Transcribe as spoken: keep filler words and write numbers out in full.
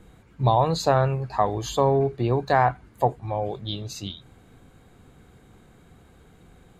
網上投訴表格服務現時